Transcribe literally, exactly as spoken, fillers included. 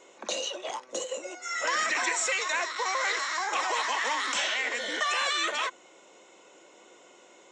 Did you see that, boy? Oh, man!